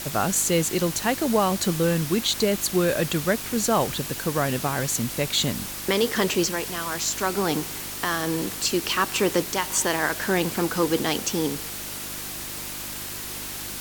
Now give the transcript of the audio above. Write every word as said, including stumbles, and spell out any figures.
of us says it'll take a while to learn which deaths were a direct result of the coronavirus infection. Many countries right now are struggling um, to capture the deaths that are occurring from COVID nineteen.